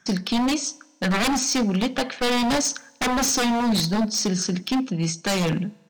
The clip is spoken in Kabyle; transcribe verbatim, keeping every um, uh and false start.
Selkim-is dɣa nessiwel i Takfarinas, alas ayen ur yezdunt s tselkimt deg Stayel.